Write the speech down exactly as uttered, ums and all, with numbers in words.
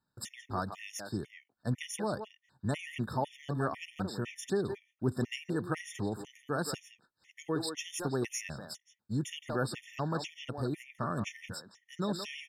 podcast too. And guess what? Now you can call on your insurance too with the negative price tool for Progressive. Or it's just the way it sounds. You tell Progressive how much you pay for car insurance, and they'll show you